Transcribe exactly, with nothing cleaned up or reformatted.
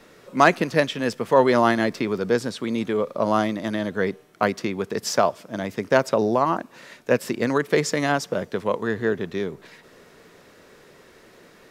My contention is before we align I T with a business, we need to align and integrate I T with itself. And I think that's a lot. That's the inward-facing aspect of what we're here to do.